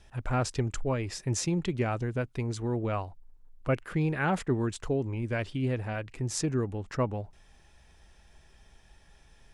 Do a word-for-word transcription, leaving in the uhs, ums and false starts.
I passed him twice and seemed to gather that things were well, but Crean afterwards told me that he had had considerable trouble.